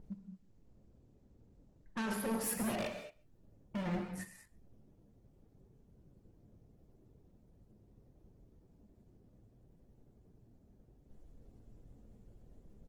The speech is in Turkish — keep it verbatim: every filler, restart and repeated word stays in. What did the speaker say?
Asos'e. Evet.